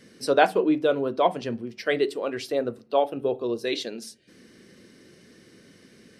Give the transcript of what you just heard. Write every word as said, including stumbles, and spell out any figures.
So that's what we've done with Dolphin Gym. We've trained it to understand the dolphin vocalizations.